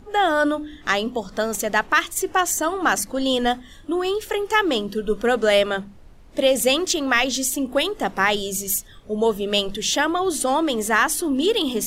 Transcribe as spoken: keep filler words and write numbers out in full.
dando a importância da participação masculina no enfrentamento do problema. Presente em mais de cinquenta países, o movimento chama os homens a assumirem responsabilidade